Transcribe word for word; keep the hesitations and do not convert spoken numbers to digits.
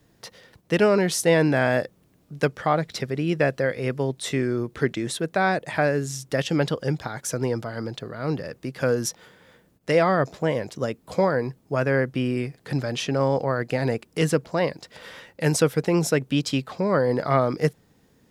They don't understand that the productivity that they're able to produce with that has detrimental impacts on the environment around it, because they are a plant. Like corn, whether it be conventional or organic, is a plant. And so for things like B T corn, um, it